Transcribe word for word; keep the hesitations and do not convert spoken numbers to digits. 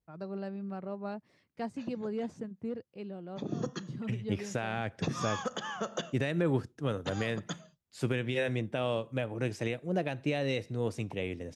rato con la misma ropa, casi que podías sentir el olor. Yo, yo pienso. Exacto, exacto. Y también me gustó, bueno, también súper bien ambientado. Me acuerdo que salía una cantidad de desnudos increíbles